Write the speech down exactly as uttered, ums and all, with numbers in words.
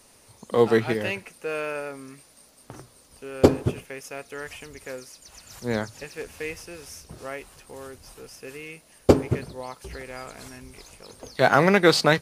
over uh, here. I think the, um, the it should face that direction because yeah. if it faces right towards the city, we could walk straight out and then get killed. Yeah, I'm gonna go snipe